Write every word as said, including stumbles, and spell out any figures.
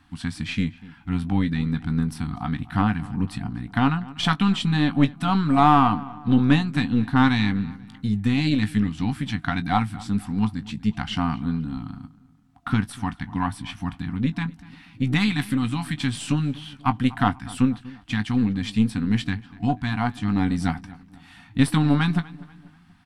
fusese și războiul de independență american, Revoluția Americană. Și atunci ne uităm la momente în care ideile filozofice, care de altfel sunt frumos de citit așa în cărți foarte groase și foarte erudite, ideile filozofice sunt aplicate, sunt ceea ce omul de știință numește operaționalizate. Este un moment